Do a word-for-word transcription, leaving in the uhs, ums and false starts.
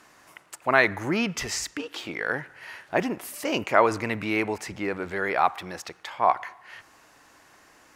When I agreed to speak here, I didn't think I was going to be able to give a very optimistic talk.